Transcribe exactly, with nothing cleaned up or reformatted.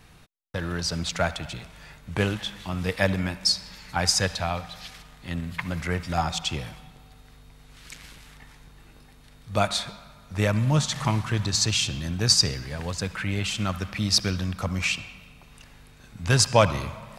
terrorism strategy built on the elements I set out in Madrid last year. But their most concrete decision in this area was the creation of the Peace Building Commission. This body